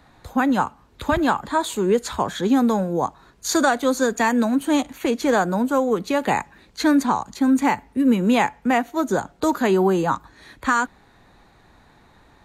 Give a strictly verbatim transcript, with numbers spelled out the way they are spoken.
鸵鸟，鸵鸟它属于草食性动物，吃的就是咱农村废弃的农作物秸秆、青草、青菜、玉米面、麦麸子都可以喂养。它